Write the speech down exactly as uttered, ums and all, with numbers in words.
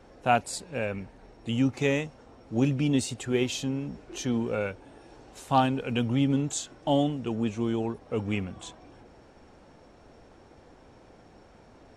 that um, the U K will be in a situation to uh, find an agreement on the withdrawal agreement.